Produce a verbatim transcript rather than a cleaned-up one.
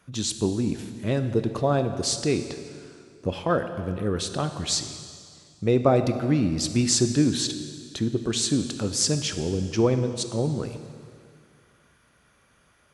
disbelief, and the decline of the state, the heart of an aristocracy may by degrees be seduced to the pursuit of sensual enjoyments only.